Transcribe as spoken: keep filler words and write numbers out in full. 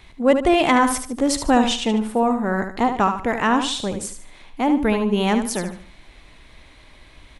Would they ask this question for her at Doctor Ashley's and bring the answer?